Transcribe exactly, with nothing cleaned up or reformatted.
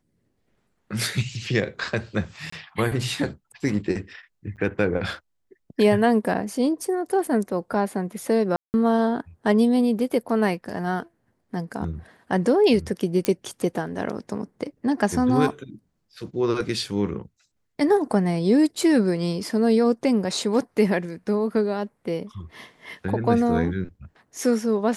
意味わかんない。マニアックすぎて、見方が。いや、なんか、新一のお父さんとお母さんってそういえばあんまアニメに出てこないかな。なんか、うん。あ、どういううん時出てきてたんだろうと思って。なんかえ、その、どうやってそこだけ絞るの？え、なんかね、YouTube にその要点が絞ってある動画があって、こ大変な人がいこの、るんだ。そうそう、